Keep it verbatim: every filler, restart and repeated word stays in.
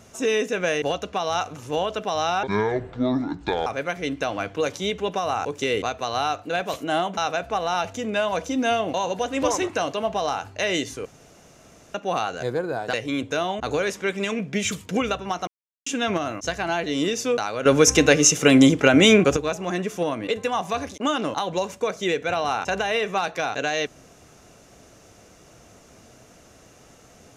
Ciência, velho. Volta pra lá, volta pra lá. Não, por... Tá. Ah, vai pra cá então, vai. Pula aqui e pula pra lá. Ok. Vai pra lá. Não vai pra... Não, ah, vai pra lá. Aqui não, aqui não. Ó, vou botar em Toma. você então. Toma pra lá. É isso. Tá porrada. É verdade. Terrinha então. Agora eu espero que nenhum bicho pule lá pra matar bicho, né, mano? Sacanagem isso. Tá, agora eu vou esquentar aqui esse franguinho pra mim. Eu tô quase morrendo de fome. Ele tem uma vaca aqui. Mano, ah, o bloco ficou aqui, velho. Pera lá. Sai daí, vaca. Pera aí.